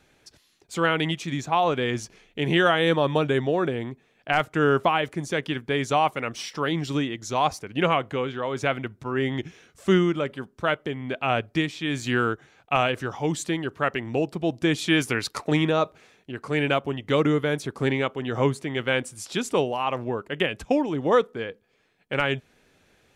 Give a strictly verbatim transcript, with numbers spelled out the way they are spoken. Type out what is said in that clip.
surrounding each of these holidays. And here I am on Monday morning after five consecutive days off, and I'm strangely exhausted. You know how it goes. You're always having to bring food, like you're prepping uh, dishes. You're uh, if you're hosting, you're prepping multiple dishes. There's cleanup. You're cleaning up when you go to events. You're cleaning up when you're hosting events. It's just a lot of work. Again, totally worth it. And I